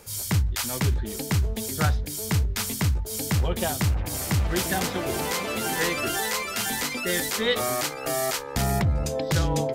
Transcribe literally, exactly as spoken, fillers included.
It's not good for you. Trust me. Work out three times a week. It's very good. Stay fit. So